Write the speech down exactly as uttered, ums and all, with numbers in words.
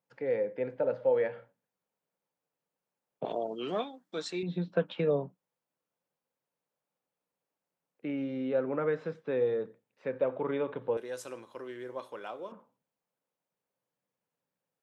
que tienes talasfobia. Oh, no, pues sí, sí está chido. ¿Y alguna vez este se te ha ocurrido que podrías a lo mejor vivir bajo el agua?